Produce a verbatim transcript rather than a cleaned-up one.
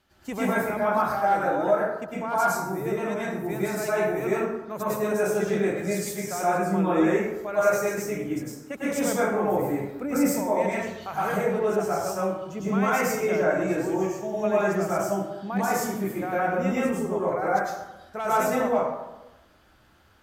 que vai, que vai ficar marcada agora, que passa governo, entra governo, sai governo, nós temos essas diretrizes fixadas em uma lei para serem seguidas. O que, que isso vai promover? Principalmente a regularização de mais queijarias hoje, com uma legislação mais simplificada, menos burocrática, trazendo a